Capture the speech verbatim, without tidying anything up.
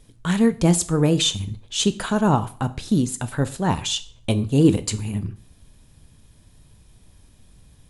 utter desperation, she cut off a piece of her flesh and gave it to him.